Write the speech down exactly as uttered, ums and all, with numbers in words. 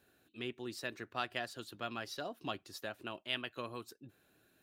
Maple Leaf Centric podcast hosted by myself, Mike DiStefano, and my co-host